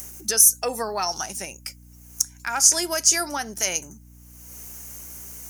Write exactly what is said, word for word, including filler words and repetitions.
just overwhelm, I think. Ashley, what's your one thing?